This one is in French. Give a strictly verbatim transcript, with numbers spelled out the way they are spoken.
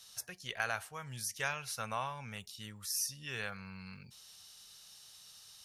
aspect qui est à la fois musical, sonore, mais qui est aussi... Euh,